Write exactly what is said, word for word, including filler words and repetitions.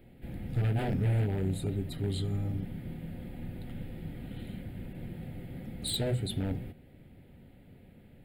and I didn't realise that it was um, a surface mount.